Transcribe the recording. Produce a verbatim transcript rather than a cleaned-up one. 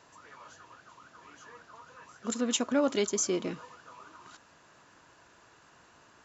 грузовичок лева третья серия